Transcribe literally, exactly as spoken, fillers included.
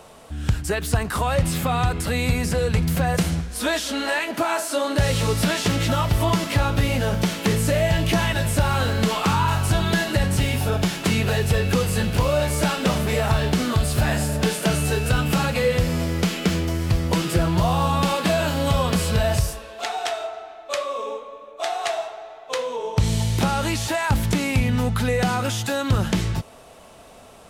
Selbst ein Kreuzfahrtriese liegt fest. Zwischen Engpass und Echo, zwischen Knopf und Kabine. Wir zählen keine Zahlen, nur Atem in der Tiefe. Die Welt hält kurz den Puls an, doch wir halten uns fest, bis das Zittern vergeht und der Morgen uns lässt. Paris schärft die nukleare Stimme.